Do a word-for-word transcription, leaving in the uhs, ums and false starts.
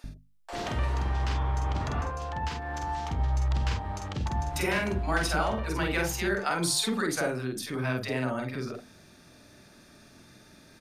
Dan Martell is my guest here. I'm super excited to have Dan on because